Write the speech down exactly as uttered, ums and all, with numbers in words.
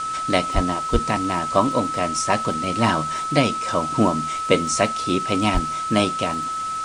และคณะพุทธานาขององค์การสากลในลาวได้เข้าร่วมเป็นสักขีพยานในการ